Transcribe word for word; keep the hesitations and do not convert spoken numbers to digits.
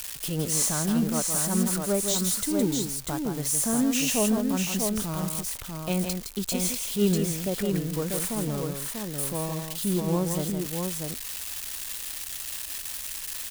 The king's son got some scratches too, but the sun shone on his path, and it is him that we will follow, for he was an